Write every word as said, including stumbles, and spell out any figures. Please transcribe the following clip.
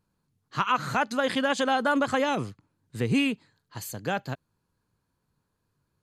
האחת והיחידה של האדם בחייו, והיא השגת